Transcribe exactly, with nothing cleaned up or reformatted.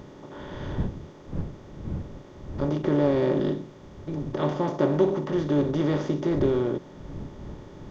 Tandis que les, en France, tu as beaucoup plus de diversité de,